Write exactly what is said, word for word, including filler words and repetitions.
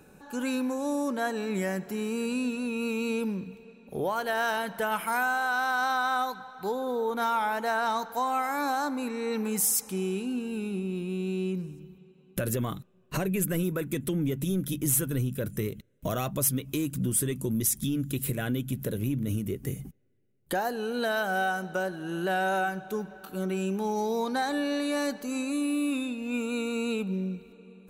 تكرمون اليتيم ولا تحاضون على طعام المسكين। तर्जमा, हरगिज नहीं बल्कि तुम यतीम की इज्जत नहीं करते और आपस में एक दूसरे को मिस्कीन के खिलाने की तरगीब नहीं देते। कल्ला बल ला तुक्रिमून अल यतीम